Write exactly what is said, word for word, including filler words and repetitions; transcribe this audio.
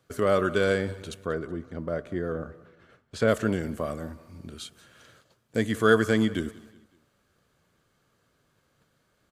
Throughout our day, just pray that we can come back here this afternoon, Father. And just thank you for everything you do.